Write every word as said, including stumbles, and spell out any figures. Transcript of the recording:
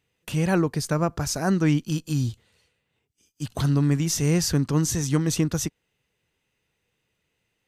qué era lo que estaba pasando. Y, y, y, y cuando me dice eso, entonces yo me siento así.